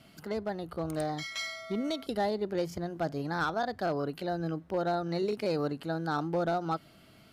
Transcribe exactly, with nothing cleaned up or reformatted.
Subscribe பண்ணிக்கோங்க. இன்றைக்கி காய்கறி பிரைஸ் என்னென்னு பார்த்தீங்கன்னா, அவரைக்காய் ஒரு கிலோ வந்து முப்பது ரூபா, நெல்லிக்காய் ஒரு கிலோ வந்து ஐம்பது ரூபா, மக்